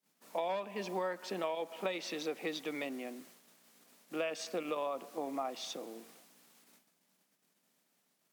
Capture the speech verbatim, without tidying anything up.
all his works in all places of his dominion. Bless the Lord, O my soul.